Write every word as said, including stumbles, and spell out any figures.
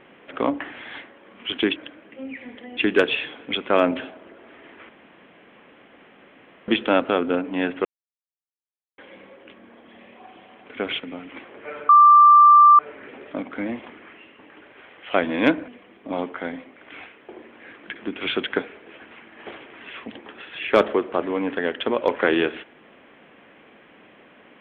Rzeczywiście widać, że talent. Robić to naprawdę nie jest. Proszę bardzo. Okej. Okay. Fajnie, nie? Okej. Okay. Gdyby troszeczkę światło odpadło nie tak jak trzeba. Okej, okay, jest.